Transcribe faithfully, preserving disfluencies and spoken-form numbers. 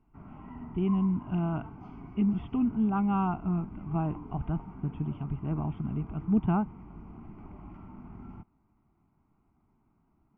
denen äh, in stundenlanger, äh, weil auch das natürlich habe ich selber auch schon erlebt als Mutter,